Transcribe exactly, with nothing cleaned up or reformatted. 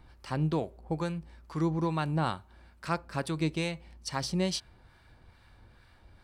단독 혹은 그룹으로 만나 각 가족에게 자신의